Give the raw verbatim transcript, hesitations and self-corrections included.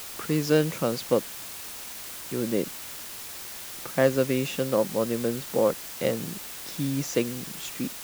Prison Transport Unit, Preservation of Monuments Board and Kee Seng Street.